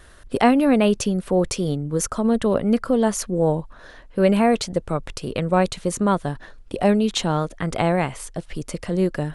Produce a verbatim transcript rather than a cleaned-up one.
The owner in eighteen fourteen was Commodore Nicholas Waugh, who inherited the property in right of his mother, the only child and heiress of Peter Kaluga.